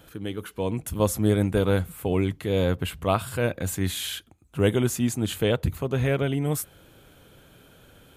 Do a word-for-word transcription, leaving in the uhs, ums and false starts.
Ich bin mega gespannt, was wir in dieser Folge äh, besprechen. Es ist, die Regular Season ist fertig von den Herren, Linus.